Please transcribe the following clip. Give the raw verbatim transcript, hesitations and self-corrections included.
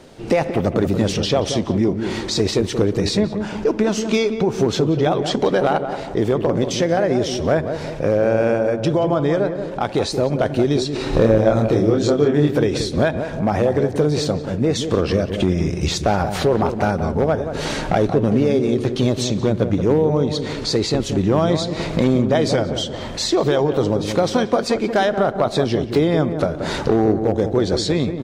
teto da Previdência Social, cinco mil seiscentos e quarenta e cinco, eu penso que, por força do diálogo, se poderá, eventualmente, chegar a isso. Não é? É, de igual maneira, a questão daqueles é, anteriores a dois mil e três, não é? Uma regra de transição. Nesse projeto que está formatado agora, a economia é entre quinhentos e cinquenta bilhões, seiscentos bilhões em dez anos. Se houver outras modificações, pode ser que caia para quatrocentos e oitenta ou qualquer coisa assim.